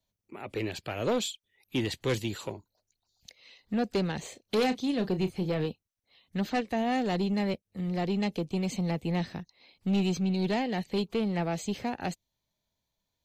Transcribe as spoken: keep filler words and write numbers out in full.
apenas para dos, y después dijo: No temas, he aquí lo que dice Yahvé. No faltará la harina, de, la harina que tienes en la tinaja, ni disminuirá el aceite en la vasija hasta